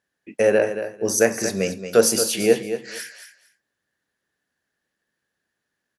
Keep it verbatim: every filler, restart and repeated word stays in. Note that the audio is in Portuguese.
Era os X-Men, tu assistia?